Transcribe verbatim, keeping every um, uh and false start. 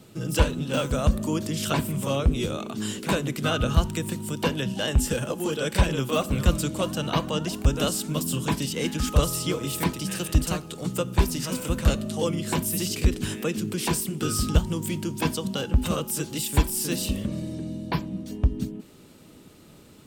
Seitenlager abgeholt, den Streifenwagen, ja. Keine Gnade, hart gefickt von deinen Lines her. Obwohl da keine Waffen, kannst du kontern, aber nicht mal das machst du richtig, ey, du Spaß. Yo, ich fick dich, treff den Takt und verpiss dich, hast verkackt. Homie, ritz dich, Kid, weil du beschissen bist. Lach nur wie du willst, auch deine Parts sind nicht witzig.